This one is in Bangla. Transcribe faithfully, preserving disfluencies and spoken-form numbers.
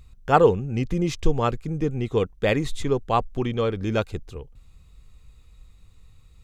কারণ নীতিনিষ্ঠ মার্কিনদের নিকট প্যারিস ছিল পাপ পরিণয়ের লীলাক্ষেত্র